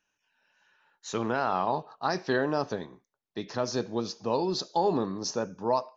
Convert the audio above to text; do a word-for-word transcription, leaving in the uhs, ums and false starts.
So now I fear nothing, because it was those omens that brought